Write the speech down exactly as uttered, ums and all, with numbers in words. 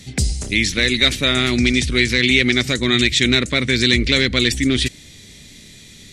Israel Gaza, un ministro israelí amenaza con anexionar partes del enclave palestino